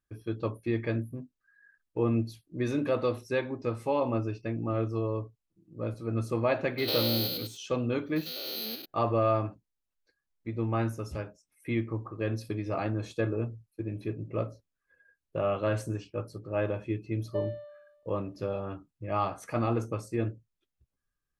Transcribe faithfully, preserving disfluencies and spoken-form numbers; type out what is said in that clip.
für Top vier kämpfen. Und wir sind gerade auf sehr guter Form. Also ich denke mal so, weißt du, wenn es so weitergeht, dann ist es schon möglich. Aber wie du meinst, das ist halt viel Konkurrenz für diese eine Stelle, für den vierten Platz. Da reißen sich gerade so drei oder vier Teams rum. Und äh, ja, es kann alles passieren.